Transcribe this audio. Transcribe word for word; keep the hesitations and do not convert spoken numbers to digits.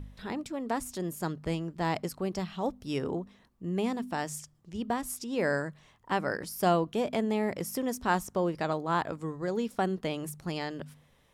Time to invest in something that is going to help you manifest the best year ever. So get in there as soon as possible. We've got a lot of really fun things planned.